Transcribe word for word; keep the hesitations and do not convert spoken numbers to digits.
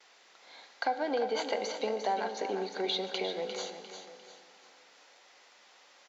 Cover needed step is being done after immigration clearance.